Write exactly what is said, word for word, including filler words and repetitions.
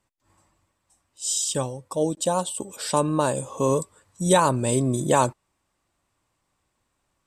小高加索山脉和亚美尼亚